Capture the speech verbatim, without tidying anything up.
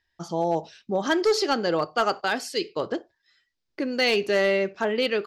뭐 한두 시간 내로 왔다 갔다 할 수 있거든? 근데 이제 발리를